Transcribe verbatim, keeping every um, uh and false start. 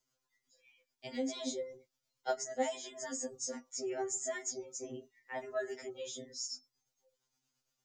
In addition, observations are subject to uncertainty and weather conditions.